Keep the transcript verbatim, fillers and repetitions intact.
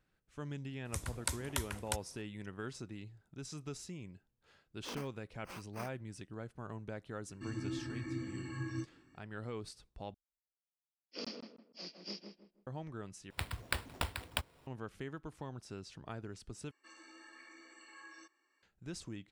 From Indiana Public Radio and Ball State University, this is The Scene, the show that captures live music right from our own backyards and brings it straight to you. I'm your host, Paul. Our homegrown series, one of our favorite performances from either a specific. This week,